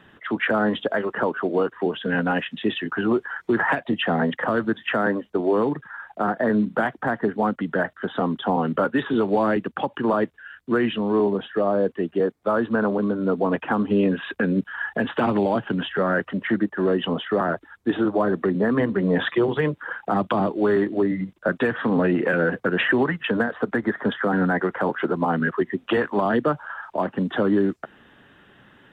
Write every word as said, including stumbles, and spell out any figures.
change to agricultural workforce in our nation's history, because we, we've had to change. COVID's changed the world, uh, and backpackers won't be back for some time. But this is a way to populate regional rural Australia, to get those men and women that want to come here and, and, and start a life in Australia, contribute to regional Australia. This is a way to bring them in, bring their skills in, uh, but we, we are definitely at a, at a shortage, and that's the biggest constraint on agriculture at the moment. If we could get labour, I can tell you